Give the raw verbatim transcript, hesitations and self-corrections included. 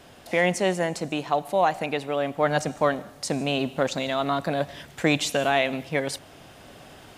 experiences and to be helpful, I think is really important. That's important to me personally. You know, I'm not going to preach that I am here to